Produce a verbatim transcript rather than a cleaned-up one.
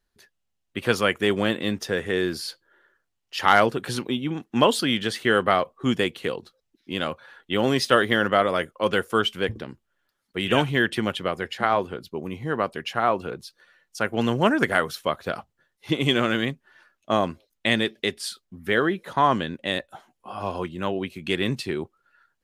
because like they went into his childhood, because you mostly you just hear about who they killed. You know, you only start hearing about it like, oh, their first victim, but you yeah. don't hear too much about their childhoods. But when you hear about their childhoods, it's like, well, no wonder the guy was fucked up. You know what I mean? Um, and it it's very common. And oh, you know what we could get into?